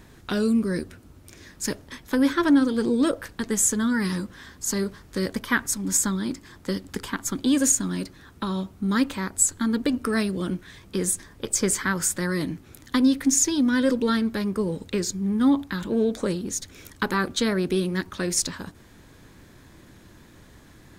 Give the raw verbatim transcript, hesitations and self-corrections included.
own group. So if we have another little look at this scenario, so the, the cats on the side, the, the cats on either side are my cats, and the big grey one is, it's his house they're in. And you can see my little blind Bengal is not at all pleased about Jerry being that close to her.